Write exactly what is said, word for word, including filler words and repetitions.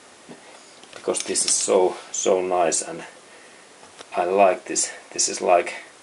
because this is so so nice, and I like this. This is like